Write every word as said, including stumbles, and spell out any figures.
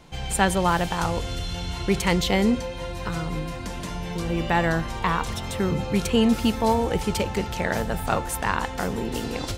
says a lot about retention. Um, you know, you're better apt to retain people if you take good care of the folks that are leaving you.